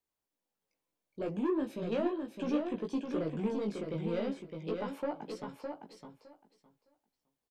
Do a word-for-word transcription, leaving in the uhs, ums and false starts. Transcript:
La glume inférieure, toujours plus petite que la glumelle supérieure, est parfois absente.